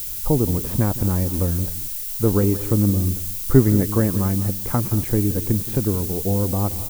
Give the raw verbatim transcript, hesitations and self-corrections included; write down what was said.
told him what Snap and I had learned, the rays from the moon, proving that Grantline had concentrated a considerable ore body.